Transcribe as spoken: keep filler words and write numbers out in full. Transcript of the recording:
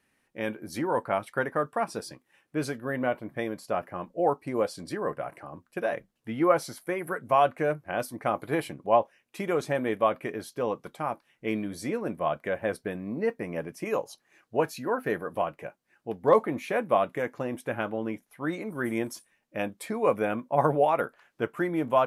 and zero-cost credit card processing. Visit green mountain payments dot com or P O S and zero dot com today. The U S's favorite vodka has some competition. While Tito's Handmade Vodka is still at the top, a New Zealand vodka has been nipping at its heels. What's your favorite vodka? Well, Broken Shed Vodka claims to have only three ingredients, and two of them are water. The premium vodka